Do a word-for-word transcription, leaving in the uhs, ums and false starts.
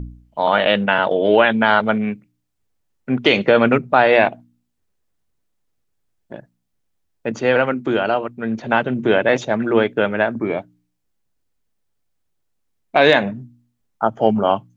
อ๋อแอนนาโอ้แอนนามันมันเก่งเกินมนุษย์ไปอ่ะเป็นเชฟแล้วมันเบื่อแล้วมันชนะจนเบื่อได้แชมป์รวยเกินไปแล้วเบื่ออะไรอย่างอาพรหมเหรอ